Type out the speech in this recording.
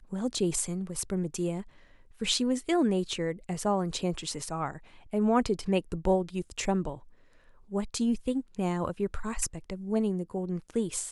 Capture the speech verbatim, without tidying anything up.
"Well, Jason," whispered Medea, for she was ill-natured, as all enchantresses are, and wanted to make the bold youth tremble. "What do you think now of your prospect of winning the Golden Fleece?"